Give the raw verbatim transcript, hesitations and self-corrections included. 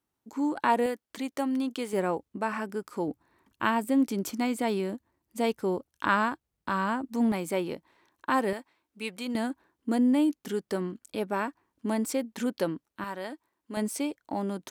गु आरो धृतमनि गेजेराव बाहागोखौ आजों दिन्थिनाय जायो, जायखौ आ आ बुंनाय जायो, आरो बिब्दिनो मोननै ध्रुथम एबा मोनसे ध्रुथम आरो मोनसे अनुध्रुत।